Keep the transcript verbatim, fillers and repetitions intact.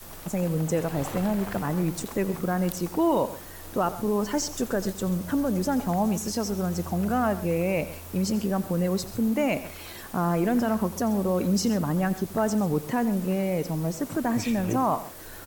가상의 문제가 발생하니까 많이 위축되고 불안해지고 또 앞으로 사십 주까지 좀 한번 유산 경험이 있으셔서 그런지 건강하게 임신 기간 보내고 싶은데 아, 이런저런 걱정으로 임신을 마냥 기뻐하지만 못하는 게 정말 슬프다 하시면서